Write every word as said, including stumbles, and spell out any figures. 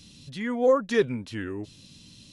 You or didn't you?